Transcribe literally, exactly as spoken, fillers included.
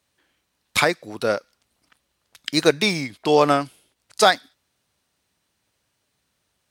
台股的一个利多呢，在